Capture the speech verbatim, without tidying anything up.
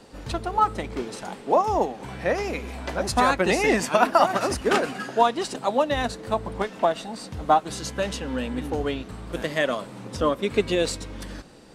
ちょっと待ってください. Whoa, hey, that's Japanese. Wow, that's good. Well, I just I wanted to ask a couple of quick questions about the suspension ring before we put the head on. So if you could just